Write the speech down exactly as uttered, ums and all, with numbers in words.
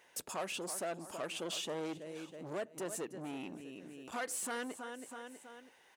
It's partial sun, partial shade. What does it mean? Part sun